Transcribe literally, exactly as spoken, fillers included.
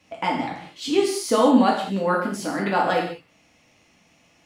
end there. She is so much more concerned about like